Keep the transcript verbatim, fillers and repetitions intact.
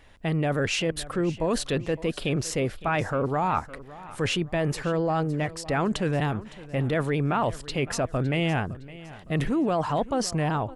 And never ship's crew boasted that they came safe by her rock, for she bends her long necks down to them, and every mouth takes up a man. And who will help us now?